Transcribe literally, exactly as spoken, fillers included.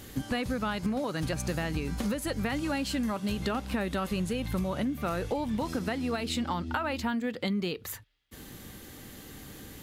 They provide more than just a value. Visit valuation rodney dot co dot n z for more info or book a valuation on oh eight hundred in depth.